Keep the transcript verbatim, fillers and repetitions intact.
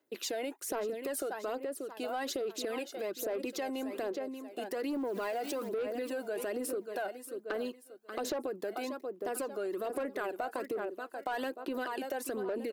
शैक्षणिक साहित्य सोदपाक किंवा शैक्षणिक वेबसायटीच्या निमतान इतरही मोबायलाच्यो वेगवेगळ्यो गजाली सोदतात आणि अशा पद्धतीन ताचो गैरवापर टाळपा खातीर पालक किंवा इतर संबंधित